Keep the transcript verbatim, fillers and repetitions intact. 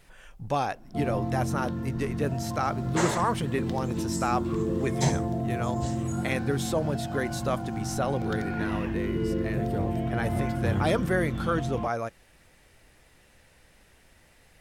But, you know, that's not, it, it didn't stop. Louis Armstrong didn't want it to stop with him, you know. And there's so much great stuff to be celebrated nowadays. And, and I think that I am very encouraged, though, by, like,